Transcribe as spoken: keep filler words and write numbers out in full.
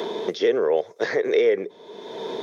general, and, and